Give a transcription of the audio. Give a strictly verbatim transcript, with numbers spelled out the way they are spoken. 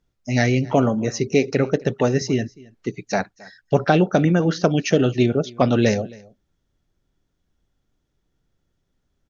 en- ahí en Colombia, así que creo que te puedes identificar. Porque algo que a mí me gusta mucho de los libros cuando leo,